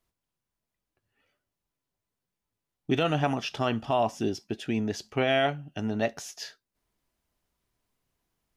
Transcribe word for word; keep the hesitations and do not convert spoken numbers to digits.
We don't know how much time passes between this prayer and the next